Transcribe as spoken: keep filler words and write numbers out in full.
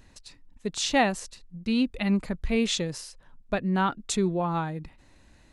The chest deep and capacious, but not too wide.